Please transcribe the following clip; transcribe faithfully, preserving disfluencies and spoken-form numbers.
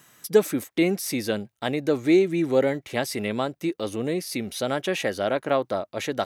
The फिफ्टेन्थ season आनी the way we weren't ह्या सिनेमांत ती अजूनय सिम्पसनाच्या शेजाराक रावता अशें दाखयलें.